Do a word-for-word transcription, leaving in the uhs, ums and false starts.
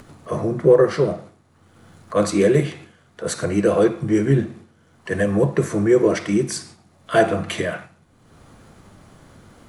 Ein Hund war er schon. Ganz ehrlich, das kann jeder halten, wie er will. Denn ein Motto von mir war stets, I don't care.